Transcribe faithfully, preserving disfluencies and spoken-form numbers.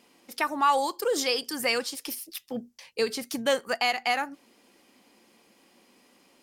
tive que arrumar outros jeitos, aí eu tive que, tipo, eu tive que... Dan- era... era